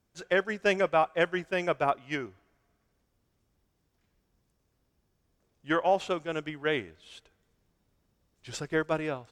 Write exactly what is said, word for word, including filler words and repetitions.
everything about everything about you, you're also going to be raised, just like everybody else.